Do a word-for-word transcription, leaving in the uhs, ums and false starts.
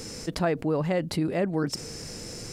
The type will head to Edwards.